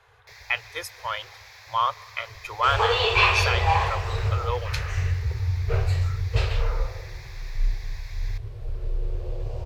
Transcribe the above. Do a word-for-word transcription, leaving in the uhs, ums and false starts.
At this point, Mark and Joanna decide to travel alone.